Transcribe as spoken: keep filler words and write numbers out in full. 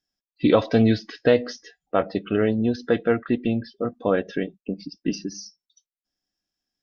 He often used text, particularly newspaper clippings or poetry, in his pieces.